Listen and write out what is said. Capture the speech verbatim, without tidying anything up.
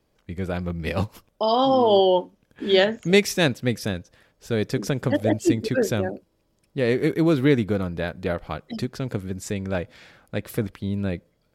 because I'm a male. Oh, yes. Makes sense. Makes sense. So it took some convincing. Took good, some. Yeah, yeah it, it was really good on that their part. It took some convincing, like like Philippine like